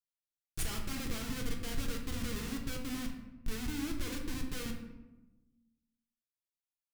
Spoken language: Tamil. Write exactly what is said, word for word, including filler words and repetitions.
சாப்பாடு வாங்குவதற்காக வைத்திருந்த வெள்ளி போட்டினை எங்கேயோ தொலைத்து விட்டேன்.